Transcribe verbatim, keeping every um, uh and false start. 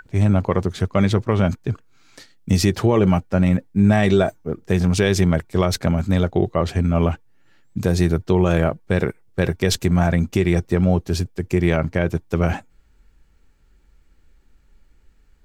hinnankorotuksia, joka on iso prosentti, niin siitä huolimatta niin näillä, tein semmoisen esimerkkilaskelman, että niillä kuukausihinnoilla, mitä siitä tulee ja per, per keskimäärin kirjat ja muut ja sitten kirjaan käytettävä